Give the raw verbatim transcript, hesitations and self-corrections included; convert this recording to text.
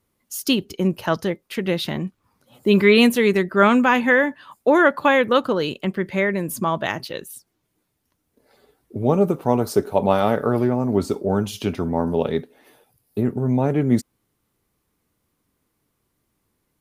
steeped in Celtic tradition. The ingredients are either grown by her or acquired locally and prepared in small batches. One of the products that caught my eye early on was the orange ginger marmalade. It reminded me